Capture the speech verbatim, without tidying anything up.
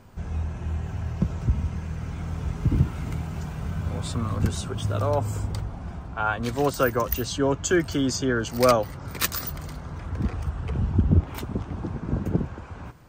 Awesome, I'll just switch that off. Uh, and you've also got just your two keys here as well.